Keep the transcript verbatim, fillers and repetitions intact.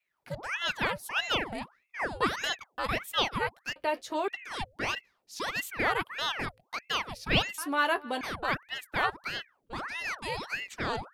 एकटा छोट स्मारक बना